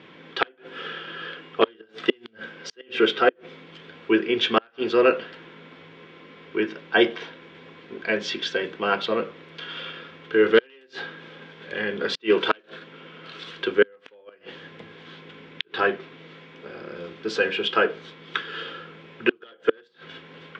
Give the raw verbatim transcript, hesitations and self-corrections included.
tape. I use a thin seamstress tape with inch markings on it, with eighth and sixteenth marks on it. A pair of verniers and a steel tape to verify the tape, uh, the seamstress tape. We'll do a go first.